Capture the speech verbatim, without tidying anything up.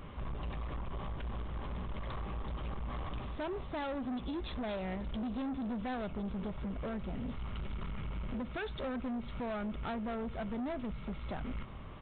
Some cells in each layer begin to develop into different organs. The first organs formed are those of the nervous system.